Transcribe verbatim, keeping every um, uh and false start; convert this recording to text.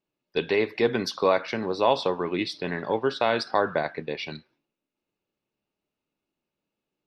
The Dave Gibbons collection was also released in an oversized hardback edition.